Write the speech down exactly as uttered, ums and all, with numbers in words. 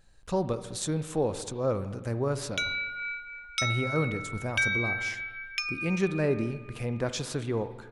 Talbot was soon forced to own that they were so, and he owned it without a blush. The injured lady became Duchess of York,